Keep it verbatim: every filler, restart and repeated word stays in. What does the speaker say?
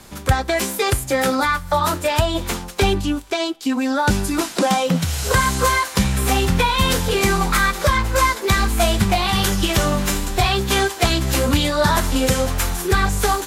Brother, sister, laugh all day. Thank you, thank you, we love to play. Clap, clap, say thank you. I clap, clap, now say thank you. Thank you, thank you, we love you. Smile so